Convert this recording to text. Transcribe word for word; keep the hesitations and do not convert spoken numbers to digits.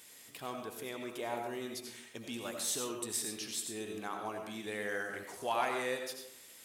come to family gatherings and be like so disinterested and not want to be there and quiet.